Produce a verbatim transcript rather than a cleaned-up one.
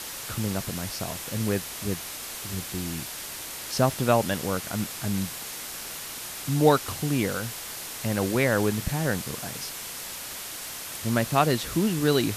coming up in myself. And with with with the self-development work, I'm I'm more clear and aware when the patterns arise. And my thought is, who's really